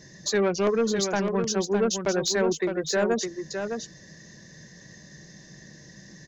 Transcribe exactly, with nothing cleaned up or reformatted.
Les seves obres estan concebudes per a ser utilitzades